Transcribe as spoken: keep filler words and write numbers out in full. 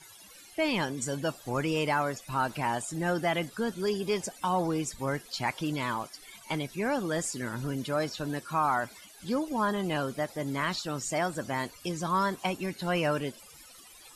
Fans of the forty-eight hours podcast know that a good lead is always worth checking out. And if you're a listener who enjoys from the car, you'll want to know that the national sales event is on at your Toyota.